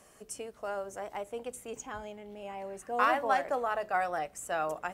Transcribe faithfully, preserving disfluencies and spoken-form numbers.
Too close. I, I think it's the Italian in me. I always go overboard. I like a lot of garlic, so I